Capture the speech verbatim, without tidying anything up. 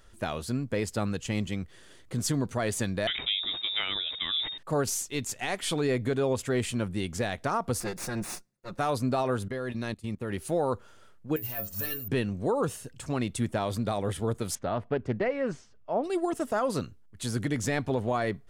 thousand based on the changing consumer price index. Of course, it's actually a good illustration of the exact opposite, since one thousand dollars buried in nineteen thirty-four would have then been worth twenty-two thousand dollars worth of stuff, but today is only worth one thousand dollars, which is a good example of why